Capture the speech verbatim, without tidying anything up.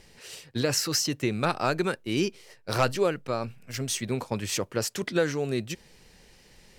la société Mahagm et Radio Alpa. Je me suis donc rendu sur place toute la journée du